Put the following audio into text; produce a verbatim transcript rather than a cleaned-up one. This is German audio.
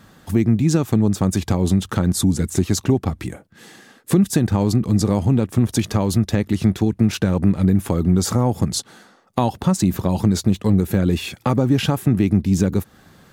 Wegen dieser fünfundzwanzigtausend kein zusätzliches Klopapier. fünfzehntausend unserer hundertfünfzigtausend täglichen Toten sterben an den Folgen des Rauchens. Auch Passivrauchen ist nicht ungefährlich, aber wir schaffen wegen dieser Gefahr